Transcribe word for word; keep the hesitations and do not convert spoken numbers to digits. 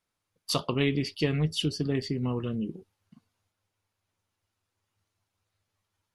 D taqbaylit kan i d tutlayt n yimawlan-iw.